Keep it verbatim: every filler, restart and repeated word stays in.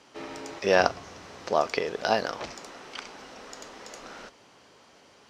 Yeah, blockaded, I know.